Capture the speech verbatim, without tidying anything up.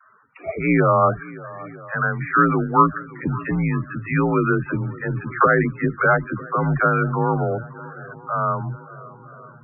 he, uh, and I'm sure the work continues to deal with this and, and to try to get back to some kind of normal. Um,